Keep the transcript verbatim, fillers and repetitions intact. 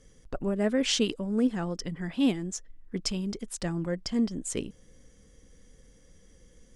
but whatever she only held in her hands retained its downward tendency.